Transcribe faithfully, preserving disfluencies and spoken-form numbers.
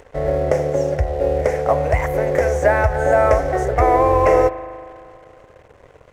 I'm laughing 'cause I've lost all